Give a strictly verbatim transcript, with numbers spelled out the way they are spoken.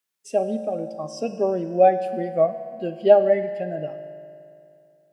Desservie par le train Sudbury White River de Via Rail Canada.